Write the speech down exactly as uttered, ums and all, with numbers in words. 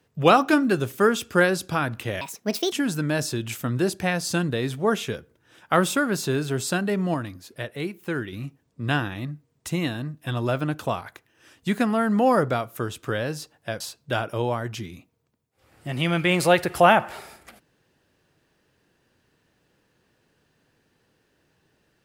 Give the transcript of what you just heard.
Welcome to the First Pres Podcast, which features the message from this past Sunday's worship. Our services are Sunday mornings at eight thirty, nine, ten, and eleven o'clock. You can learn more about First Pres at dot org. And human beings like to clap.